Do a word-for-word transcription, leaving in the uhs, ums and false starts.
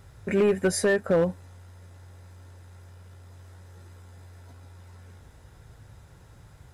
would leave the circle.